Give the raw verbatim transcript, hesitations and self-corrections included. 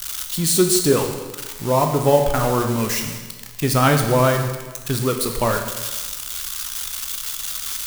He stood still, robbed of all power of motion, his eyes wide, his lips apart.